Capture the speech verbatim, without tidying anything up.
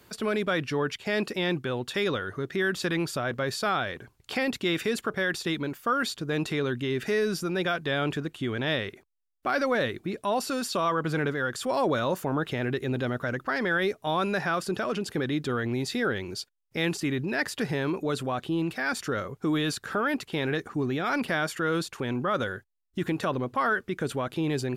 Testimony by George Kent and Bill Taylor, who appeared sitting side by side. Kent gave his prepared statement first, then Taylor gave his, then they got down to the Q and A. By the way, we also saw Representative Eric Swalwell, former candidate in the Democratic primary, on the House Intelligence Committee during these hearings. And seated next to him was Joaquin Castro, who is current candidate Julian Castro's twin brother. You can tell them apart because Joaquin is in